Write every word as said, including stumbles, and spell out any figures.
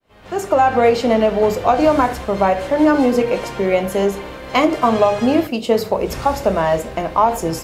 This collaboration enables Audiomack to provide premium music experiences and unlock new features for its customers and artists